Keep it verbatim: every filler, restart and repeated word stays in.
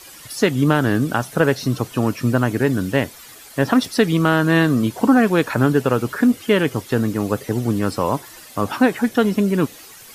삼십 세 미만은 아스트라 백신 접종을 중단하기로 했는데 삼십 세 미만은 이 코로나십구에 감염되더라도 큰 피해를 겪지 않는 경우가 대부분이어서 어, 혈전이 생기는